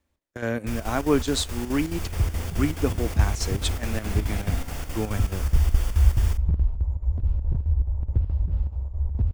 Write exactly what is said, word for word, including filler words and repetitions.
Uh, and I will just read read the whole passage, and then we're gonna go in the